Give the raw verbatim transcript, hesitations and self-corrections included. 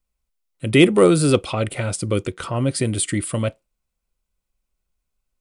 Now, Data Bros is a podcast about the comics industry from a